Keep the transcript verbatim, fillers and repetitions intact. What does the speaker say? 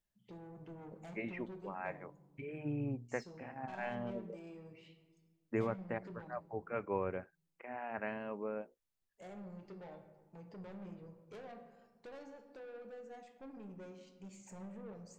Tudo, é Queijo tudo de coalho. bom. Eita, Isso, ai meu caramba. Deus, Deu é até muito água na bom. boca agora. Caramba. É muito bom, muito bom mesmo. Eu amo todas, todas as comidas de São João,